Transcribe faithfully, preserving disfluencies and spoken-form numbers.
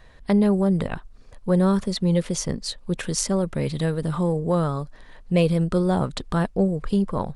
And no wonder, when Arthur's munificence, which was celebrated over the whole world, made him beloved by all people.